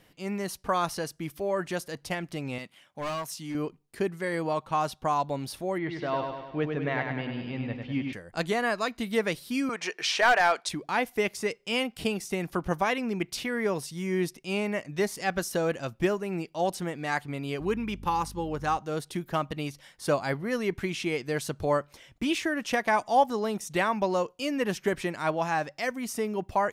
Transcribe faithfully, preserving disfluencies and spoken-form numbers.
in this process before just attempting it, or else you could very well cause problems for yourself with the Mac Mini in the future. Again, I'd like to give a huge shout out to iFixit and Kingston for providing the materials used in this episode of building the ultimate Mac Mini. It wouldn't be possible without those two companies, so I really appreciate their support. Be sure to check out all the links down below in the description. I will have every single part